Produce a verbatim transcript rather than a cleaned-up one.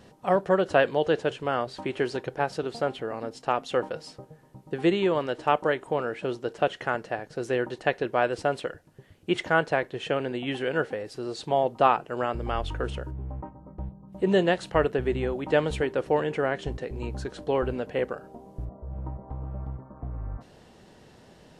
Our prototype multi-touch mouse features a capacitive sensor on its top surface. The video on the top right corner shows the touch contacts as they are detected by the sensor. Each contact is shown in the user interface as a small dot around the mouse cursor. In the next part of the video, we demonstrate the four interaction techniques explored in the paper.